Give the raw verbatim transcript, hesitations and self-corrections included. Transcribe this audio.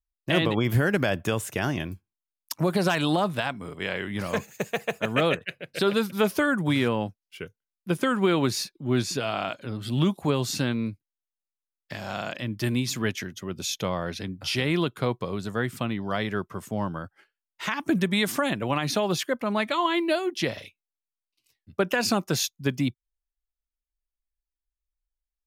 No, and, but we've heard about Dill Scallion. Well, because I love that movie. I, you know, I wrote it. So the the third wheel, sure. The third wheel was was uh, it was Luke Wilson uh, and Denise Richards were the stars, and Jay Lacopo, who's a very funny writer performer, happened to be a friend. And when I saw the script, I'm like, oh, I know Jay, but that's not the the deep